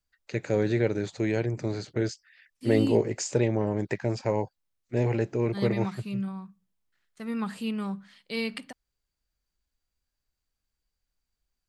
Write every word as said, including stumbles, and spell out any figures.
que acabo de llegar de estudiar, entonces pues vengo Y, extremadamente cansado. Me duele todo el no, ya me cuerpo. imagino, ya me imagino. Eh, ¿qué